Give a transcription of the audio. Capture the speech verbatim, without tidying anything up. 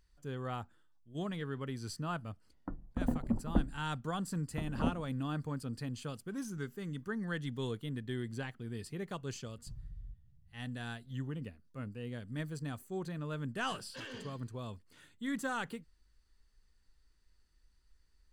They're uh, warning everybody he's a sniper. About fucking time. Uh, Brunson ten, Hardaway nine points on ten shots. But this is the thing. You bring Reggie Bullock in to do exactly this. Hit a couple of shots and uh, you win a game. Boom. There you go. Memphis now fourteen eleven. Dallas twelve and twelve. Utah kick.